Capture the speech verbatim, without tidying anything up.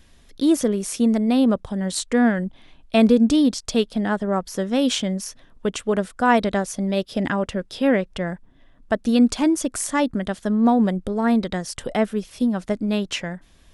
easily seen the name upon her stern, and indeed taken other observations which would have guided us in making out her character, but the intense excitement of the moment blinded us to everything of that nature.